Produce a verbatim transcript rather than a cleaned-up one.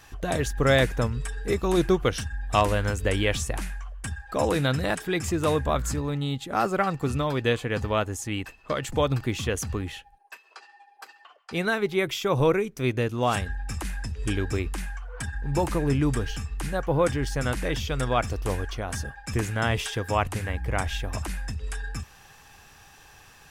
Та й з проектом. І коли тупиш, але не здаєшся. Коли на Нетфліксі залипав цілу ніч, а зранку знову йдеш рятувати світ, хоч подумки ще спиш. І навіть якщо горить твій дедлайн, люби. Бо коли любиш, не погоджуєшся на те, що не варто твого часу. Ти знаєш, що вартий найкращого.